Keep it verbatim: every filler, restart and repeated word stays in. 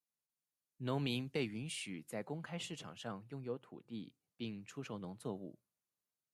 农民被允许在公开市场上拥有土地并出售农作物。